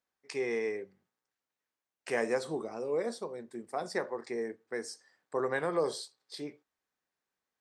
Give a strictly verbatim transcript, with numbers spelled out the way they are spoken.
que, que hayas jugado eso en tu infancia, porque pues por lo menos los chicos